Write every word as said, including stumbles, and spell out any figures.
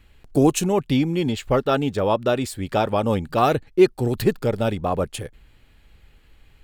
કોચનો ટીમની નિષ્ફળતાની જવાબદારી સ્વીકારવાનો ઇનકાર એ ક્રોધિત કરનારી બાબત છે.